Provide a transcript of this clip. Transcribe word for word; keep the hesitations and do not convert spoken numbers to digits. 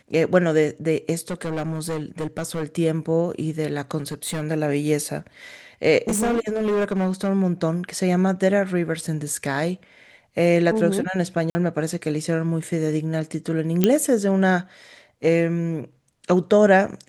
eh, bueno, de, de esto que hablamos del, del paso del tiempo y de la concepción de la belleza. Eh, he estado Ujú, leyendo un libro que me ha gustado un montón, que se llama There Are Rivers in the Sky. Eh, la traducción ujú, en español me parece que le hicieron muy fidedigna al título en inglés. Es de una em, autora